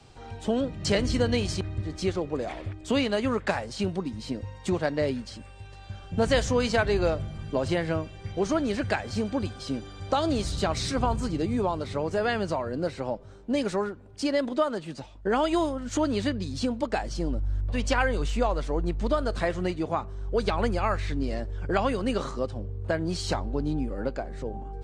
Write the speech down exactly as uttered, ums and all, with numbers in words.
从前期的内心是接受不了的，所以呢，又是感性不理性纠缠在一起。那再说一下这个老先生，我说你是感性不理性，当你想释放自己的欲望的时候，在外面找人的时候，那个时候是接连不断的去找，然后又说你是理性不感性的，对家人有需要的时候，你不断的抬出那句话，我养了你二十年，然后有那个合同，但是你想过你女儿的感受吗？